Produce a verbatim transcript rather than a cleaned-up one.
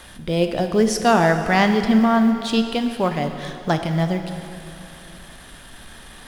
Big ugly scar branded him on cheek and forehead like another